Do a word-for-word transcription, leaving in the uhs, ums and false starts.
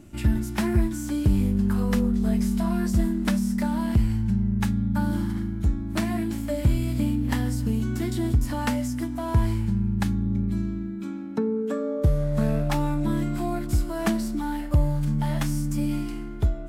Transparency and cold like stars in the sky. uh, We're fading as we digitize goodbye. Where are my ports? Where's my old S D?